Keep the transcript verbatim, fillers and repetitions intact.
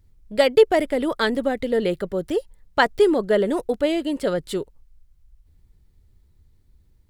గడ్డి పరకలు అందుబాటులో లేకపోతే పత్తి మొగ్గలను ఉపయోగించవచ్చు.